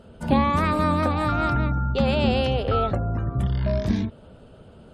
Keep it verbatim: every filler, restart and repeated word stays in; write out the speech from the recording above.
Sky, yeah.